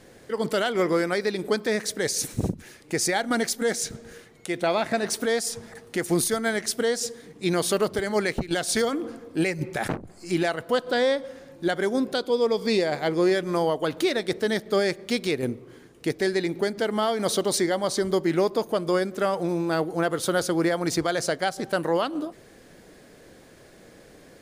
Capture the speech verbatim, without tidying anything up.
Quiero contar algo al gobierno. Hay delincuentes express, que se arman express, que trabajan express, que funcionan express, y nosotros tenemos legislación lenta. Y la respuesta es, la pregunta todos los días al gobierno o a cualquiera que esté en esto es, ¿qué quieren? Que esté el delincuente armado y nosotros sigamos haciendo pilotos cuando entra una, una persona de seguridad municipal a esa casa y están robando.